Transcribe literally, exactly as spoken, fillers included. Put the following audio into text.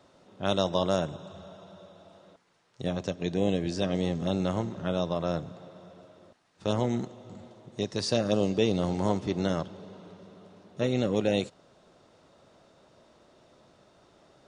على ضلال، يعتقدون بزعمهم أنهم على ضلال، فهم يتساءلون بينهم وهم في النار: أين أولئك